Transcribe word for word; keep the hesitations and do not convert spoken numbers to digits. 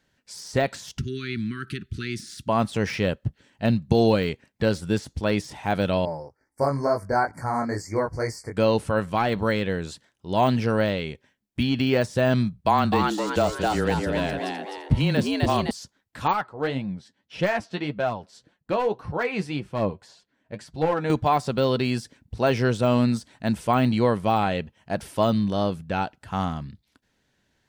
sex toy marketplace sponsorship. And boy, does this place have it all. fun love dot com is your place to go for vibrators, lingerie, B D S M bondage, bondage stuff, stuff if you're into that. that. Penis, Penis pumps, cock rings, chastity belts. Go crazy, folks. Explore new possibilities, pleasure zones, and find your vibe at fun love dot com.